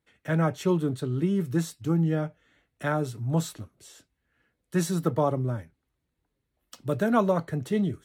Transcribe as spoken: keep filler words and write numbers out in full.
and our children to leave this dunya as Muslims. This is the bottom line. But then Allah continues,